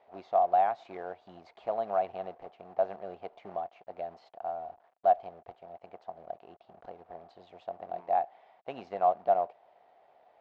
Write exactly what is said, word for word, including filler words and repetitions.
we saw last year, he's killing right-handed pitching, doesn't really hit too much against uh, left-handed pitching. I think it's only like eighteen plate appearances or something like that. I think he's done, done okay.